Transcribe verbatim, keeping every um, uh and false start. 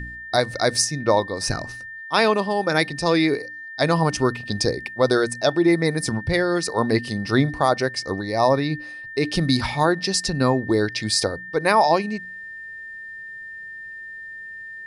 I've I've seen it all go south. I own a home, and I can tell you, I know how much work it can take. Whether it's everyday maintenance and repairs or making dream projects a reality, it can be hard just to know where to start. But now all you need